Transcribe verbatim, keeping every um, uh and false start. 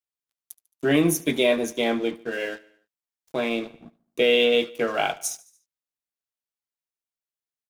Bruins began his gambling career playing baccarat.